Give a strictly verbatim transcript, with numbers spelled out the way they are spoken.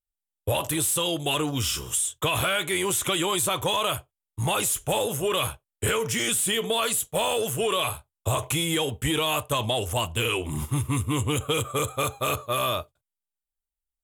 Atenção, marujos! Carreguem os canhões agora! Mais pólvora! Eu disse mais pólvora! Aqui é o pirata malvadão!